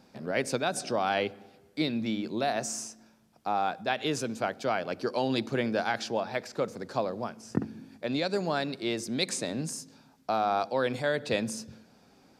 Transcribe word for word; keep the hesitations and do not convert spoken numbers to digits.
right? So that's dry. In the less, uh, that is in fact dry. Like you're only putting the actual hex code for the color once. And the other one is mixins, uh, or inheritance,